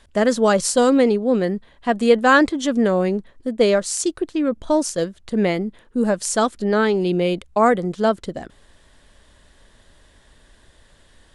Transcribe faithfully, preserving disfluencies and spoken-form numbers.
That is why so many women have the advantage of knowing that they are secretly repulsive to men who have self-denyingly made ardent love to them.